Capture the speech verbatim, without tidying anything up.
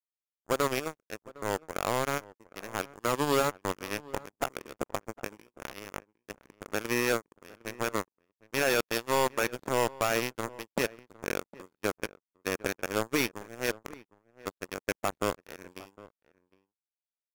Bueno amigos, esto es todo por ahora. Si tienes alguna duda, no olvides comentarlo. Yo te paso el link ahí en la descripción del video. Bueno, mira, yo tengo Microsoft Office dos mil siete, yo te, de treinta y dos bits, un ejemplo. Entonces yo te paso el link